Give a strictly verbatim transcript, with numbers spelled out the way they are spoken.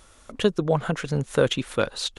Chapter the one hundred thirty-first.